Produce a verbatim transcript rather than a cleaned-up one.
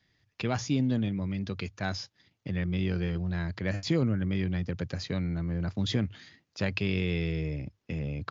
que va siendo en el momento que estás en el medio de una creación o en el medio de una interpretación, en el medio de una función, ya que, eh,